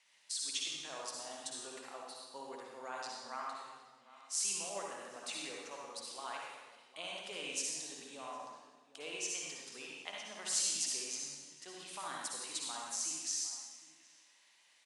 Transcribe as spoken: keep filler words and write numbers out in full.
which impels man to look out over the horizon around him, see more than the material problems of life, and gaze into the beyond. Gaze intently and never cease gazing till he finds what his mind seeks.